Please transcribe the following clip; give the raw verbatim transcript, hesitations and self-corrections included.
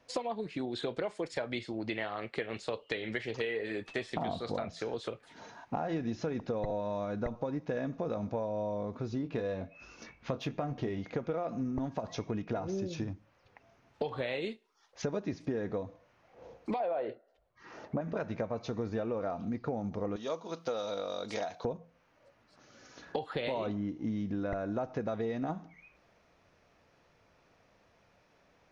Stomaco chiuso, però forse è abitudine anche, non so te, invece te, te sei più Ah, può essere. sostanzioso. Ah, io di solito è da un po' di tempo, da un po' così che faccio i pancake, però non faccio quelli Uh. classici. Ok, Se vuoi ti spiego. vai, vai. Ma in pratica faccio così, allora mi compro lo yogurt eh, greco, Ok, poi il latte d'avena,